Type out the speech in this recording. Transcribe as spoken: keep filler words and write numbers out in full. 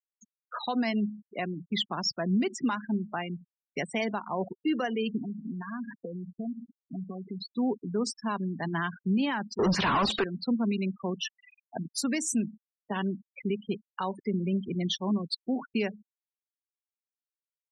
kommen, ähm, viel Spaß beim Mitmachen, beim ja selber auch überlegen und nachdenken. Und solltest du Lust haben, danach mehr zu unserer Ausbildung zum Familiencoach äh, zu wissen, dann klicke auf den Link in den Shownotes, buch dir